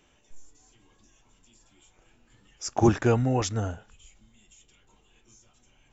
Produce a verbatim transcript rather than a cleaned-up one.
сколько можно